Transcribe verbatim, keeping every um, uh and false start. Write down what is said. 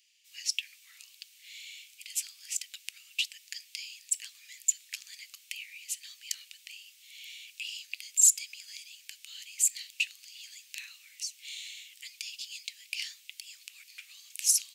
Western world. It is a holistic approach that contains elements of clinical theories and homeopathy, aimed at stimulating the body's natural healing powers and taking into account the important role of the soul